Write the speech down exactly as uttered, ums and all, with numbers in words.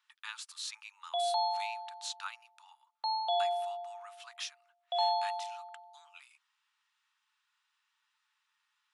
As the singing mouse waved its tiny paw, I forbore reflection, and looked only